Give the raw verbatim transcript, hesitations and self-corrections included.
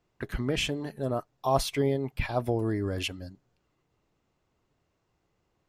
a commission in an Austrian cavalry regiment.